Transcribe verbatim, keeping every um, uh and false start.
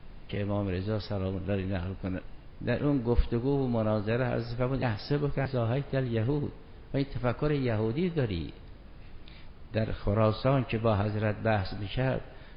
که امام رضا سلام الله علیه نقل کنه در اون گفتگو و مناظره عرض فرمود احسبک زاهیت الیهود و این تفکر یهودی داری. در خراسان که با حضرت بحث میکرد